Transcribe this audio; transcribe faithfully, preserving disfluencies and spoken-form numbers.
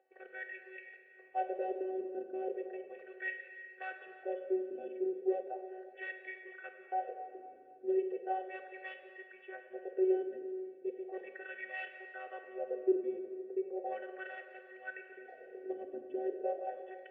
पर बैठे हुए अन्नदाताओं और सरकार में कई महीनों पहले बातचीत का सिलसिला शुरू हुआ था। ट्रेन बिल्कुल खत्म ना हो, वही किसान भी अपनी मंजिल से पीछे हटने को तैयार नहीं। इसी को लेकर रविवार को दादा भैया मंदिर में रिंगो बॉर्डर पर रास्ता खुलवाने के लिए महापंचायत का आयोजन